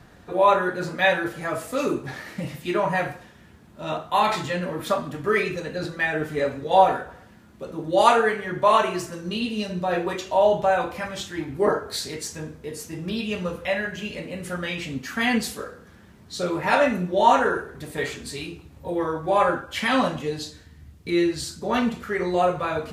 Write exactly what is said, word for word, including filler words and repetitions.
Water, it doesn't matter if you have food. If you don't have uh, oxygen or something to breathe, then it doesn't matter if you have water. But the water in your body is the medium by which all biochemistry works. It's the, it's the medium of energy and information transfer. So having water deficiency or water challenges is going to create a lot of biochemistry.